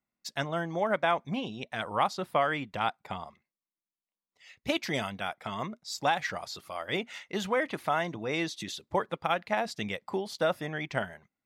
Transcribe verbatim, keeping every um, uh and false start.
and learn more about me at rossafari dot com. Patreon.com slash Rossafari is where to find ways to support the podcast and get cool stuff in return.